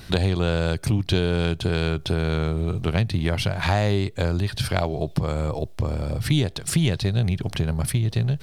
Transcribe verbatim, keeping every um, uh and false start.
de hele crew te, te, te, erin te jassen. Hij uh, ligt de vrouwen op, uh, op uh, Fiat, Fiat in, niet op tinnen, maar Fiat in.